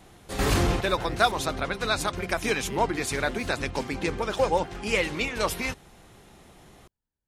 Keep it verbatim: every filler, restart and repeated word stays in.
Te lo contamos a través de las aplicaciones móviles y gratuitas de Cope y Tiempo de Juego y el mil doscientos...